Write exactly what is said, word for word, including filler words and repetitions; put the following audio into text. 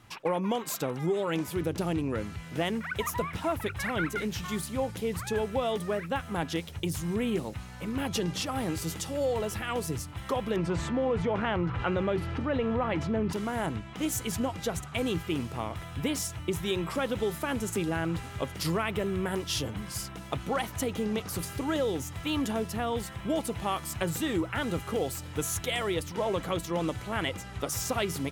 or a monster roaring through the dining room, then it's the perfect time to introduce your kids to a world where that magic is real. Imagine giants as tall as houses, goblins as small as your hand, and the most thrilling rides known to man. This is not just any theme park. This is the incredible fantasy land of Dragon Mansions. A breathtaking mix of thrills, themed hotels, water parks, a zoo, and of course, the scariest roller coaster on the planet, the Seismic